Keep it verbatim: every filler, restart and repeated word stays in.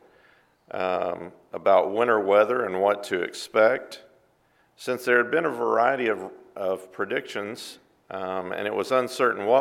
um, about winter weather and what to expect. Since there had been a variety of, of predictions um, and it was uncertain what